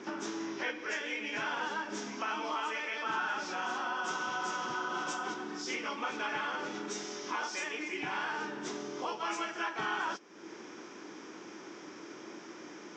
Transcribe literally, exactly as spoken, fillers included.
entre líneas, vamos a ver qué pasa. Si nos mandarán a semifinal o para nuestra casa.